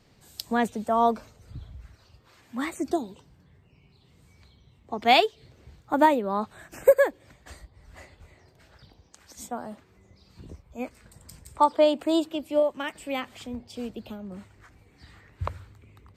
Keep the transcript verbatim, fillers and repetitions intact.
Where's the dog? Where's the dog? Poppy? Oh, there you are. So, yeah. Poppy, please give your match reaction to the camera.